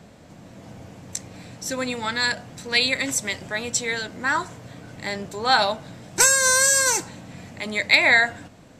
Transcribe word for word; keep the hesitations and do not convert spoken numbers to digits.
So when you want to play your instrument, bring it to your mouth and blow, and your air